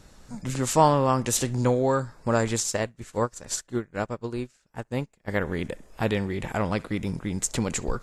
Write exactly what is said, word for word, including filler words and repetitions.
If you're following along, just ignore what I just said before, because I screwed it up, I believe. I think. I gotta read it. I didn't read. I don't like reading. Reading's too much work.